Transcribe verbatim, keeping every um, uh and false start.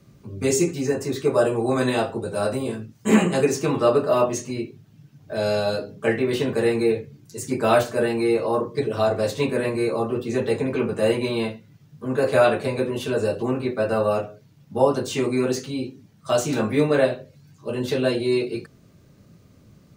Basic चीज़ें थी उसके बारे में वो मैंने आपको बता दी हैं। अगर इसके मुताबिक आप इसकी कल्टीवेशन करेंगे, इसकी काश्त करेंगे और फिर हार्वेस्टिंग करेंगे और जो चीज़ें टेक्निकल बताई गई हैं उनका ख्याल रखेंगे तो इंशाल्लाह जैतून की पैदावार बहुत अच्छी होगी और इसकी खासी लंबी उम्र है और इंशाल्लाह ये एक